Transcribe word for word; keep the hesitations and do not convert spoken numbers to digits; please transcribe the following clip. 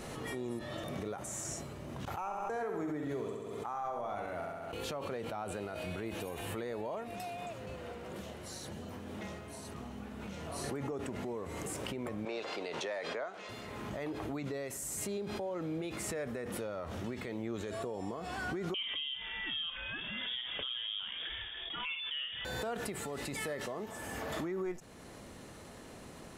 in glass. After we will use our uh, chocolate hazelnut brittle flavor, we go to pour skimmed milk in a jug, and with a simple mixer that uh, we can use at home, we go thirty to forty seconds. We will